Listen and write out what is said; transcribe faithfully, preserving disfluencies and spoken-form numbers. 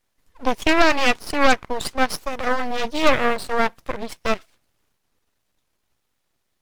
The tyranny of Syracuse lasted only a year or so after his death.